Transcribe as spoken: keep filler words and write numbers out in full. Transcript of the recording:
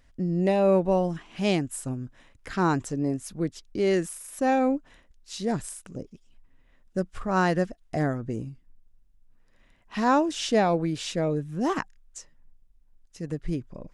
noble, handsome countenance, which is so justly the pride of Araby. How shall we show that to the people?